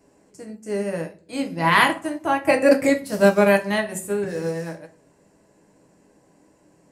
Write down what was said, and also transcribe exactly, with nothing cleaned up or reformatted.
įvertinta, kad ir kaip čia dabar, ar ne, visi